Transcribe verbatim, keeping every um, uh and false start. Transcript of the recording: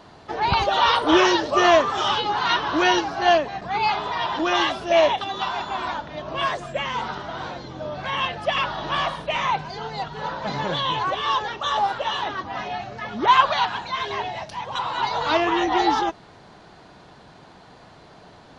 Wednesday! Wednesday! Wednesday! Wednesday! Major Wednesday! Yahweh! I am negation.